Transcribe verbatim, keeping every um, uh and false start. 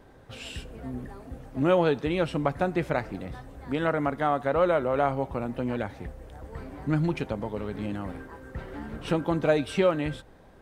Los nuevos detenidos son bastante frágiles. Bien lo remarcaba Carola, lo hablabas vos con Antonio Laje. No es mucho tampoco lo que tienen ahora. Son contradicciones